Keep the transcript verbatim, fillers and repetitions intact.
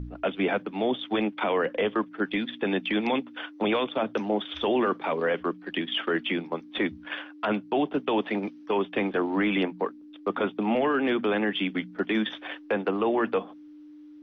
as we had the most wind power ever produced in a June month, and we also had the most solar power ever produced for a June month too. And both of those, thing, those things are really important, because the more renewable energy we produce, then the lower the